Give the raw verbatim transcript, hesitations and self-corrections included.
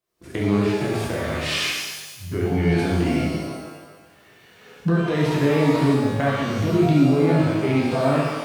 English and Spanish. Good news indeed. Birthdays today include Actor Billy D. Williams at eighty-five,